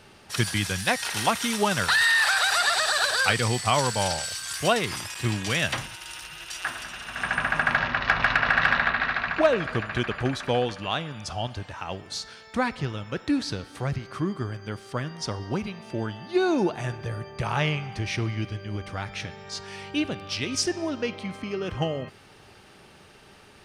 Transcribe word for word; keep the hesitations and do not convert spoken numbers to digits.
could be the next lucky winner. Idaho Powerball. Play to win. Welcome to the Post Falls Lions Haunted House. Dracula, Medusa, Freddy Krueger, and their friends are waiting for you, and they're dying to show you the new attractions. Even Jason will make you feel at home.